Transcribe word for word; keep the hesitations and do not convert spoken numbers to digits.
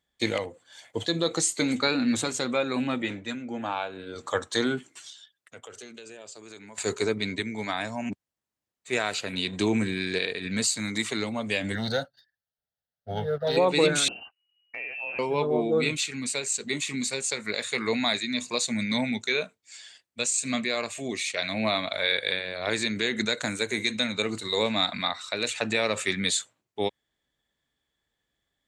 الأول. وبتبدأ قصة المك- المسلسل بقى اللي هما بيندمجوا مع الكارتيل. الكارتيل ده زي عصابة المافيا كده، بيندمجوا معاهم في عشان يدوهم ال- المس النضيف اللي هما بيعملوه ده. يروجوا يعني. وبيمشي هو يروجوا له. وبيمشي المسلسل بيمشي المسلسل في الآخر اللي هما عايزين يخلصوا منهم وكده. بس ما بيعرفوش يعني هو آه، آه، هايزنبرج ده كان ذكي جدا لدرجة اللي هو ما ما خلاش حد يعرف يلمسه. هو